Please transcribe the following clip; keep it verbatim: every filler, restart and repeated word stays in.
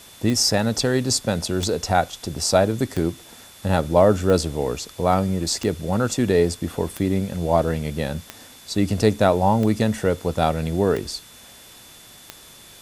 These sanitary dispensers attach to the side of the coop and have large reservoirs, allowing you to skip one or two days before feeding and watering again, so you can take that long weekend trip without any worries.